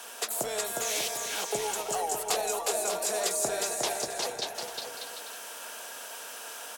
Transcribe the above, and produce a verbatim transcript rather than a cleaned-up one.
Ohren auf, Gello ist am Tasteln.